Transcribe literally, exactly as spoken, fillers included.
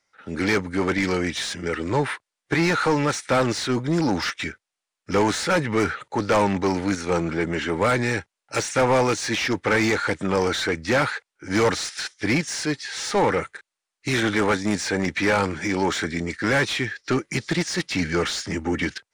Глеб Гаврилович Смирнов приехал на станцию Гнилушки. До усадьбы, куда он был вызван для межевания, оставалось еще проехать на лошадях верст тридцать-сорок. Ежели возница не пьян и лошади не клячи, то и тридцати верст не будет.